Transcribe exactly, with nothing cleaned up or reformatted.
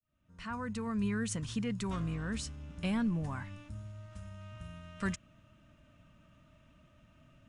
power door mirrors and heated door mirrors, and more.